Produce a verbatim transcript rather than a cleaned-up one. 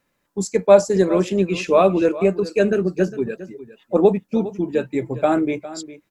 उसके पास से जब रोशनी की शुआ गुजरती है तो उसके अंदर वो जज्ब हो जाती है और वो भी टूट फूट जाती है, फुटान भी।